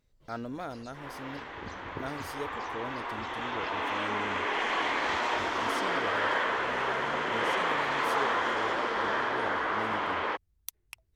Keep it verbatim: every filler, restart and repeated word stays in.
Anoma a n'ahosu ne n'ahosu yɛ kɔkɔɔ na tuntum wɔ mfoni no mu. Nsu wɔ hɔ. Nsu no n'ahosu yɛ kɔkɔɔ na bibire a n'ani dum.